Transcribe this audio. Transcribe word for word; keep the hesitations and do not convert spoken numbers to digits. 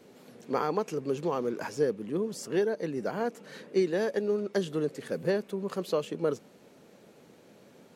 مع مطلب مجموعة من الأحزاب اليوم الصغيرة اللي دعات إلى أنه نأجلوا الانتخابات ومن خمسة وعشرين مارس